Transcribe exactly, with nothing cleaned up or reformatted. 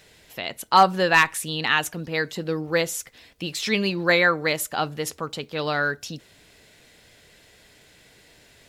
benefits of the vaccine as compared to the risk, the extremely rare risk of this particular T.